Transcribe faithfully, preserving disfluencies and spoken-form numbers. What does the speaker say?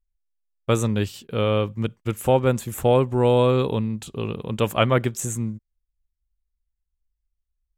weiß ich nicht, äh, mit, mit Vorbands wie Fall Brawl und, und auf einmal gibt es diesen